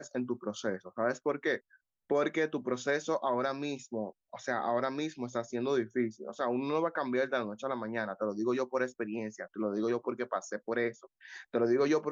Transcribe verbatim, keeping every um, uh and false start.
en tu proceso. ¿Sabes por qué? Porque tu proceso ahora mismo, o sea, ahora mismo está siendo difícil. O sea, uno no va a cambiar de la noche a la mañana, te lo digo yo por experiencia, te lo digo yo porque pasé por eso, te lo digo yo